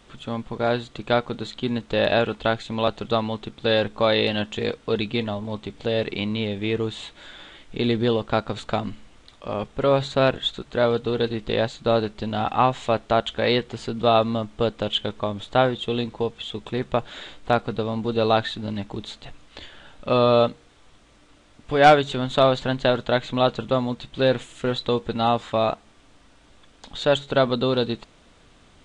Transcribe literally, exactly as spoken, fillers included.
ću vam pokazati kako da skinete Euro Truck Simulator dva multiplayer, koji je inače original multiplayer i nije virus ili bilo kakav scam. Prva stvar što treba da uradite jeste da odete na alfa tačka e t s dva m p tačka com, stavit ću link u opisu klipa tako da vam bude lakše da ne kucate. Pojavit će vam sa ove stranice Euro Truck Simulator dva multiplayer, first open alpha. Sve što treba da uradite